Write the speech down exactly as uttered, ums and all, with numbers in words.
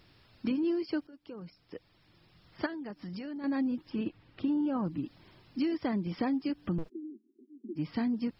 離乳食教室さんがつじゅうしちにち金曜日じゅうさんじさんじゅっぷんじさんじゅっぷん